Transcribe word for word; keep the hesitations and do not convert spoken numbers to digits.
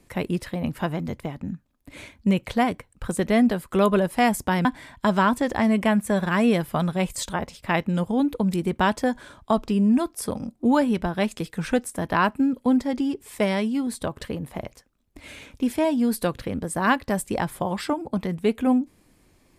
K I-Training verwendet werden. Nick Clegg, President of Global Affairs bei Meta, erwartet eine ganze Reihe von Rechtsstreitigkeiten rund um die Debatte, ob die Nutzung urheberrechtlich geschützter Daten unter die Fair-Use-Doktrin fällt. Die Fair-Use-Doktrin besagt, dass die Erforschung und Entwicklung